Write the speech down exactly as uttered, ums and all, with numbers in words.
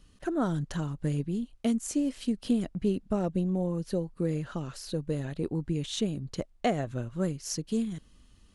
Come on, Tall Baby, and see if you can't beat Bobby Moore's old gray horse so bad it will be a shame to ever race again.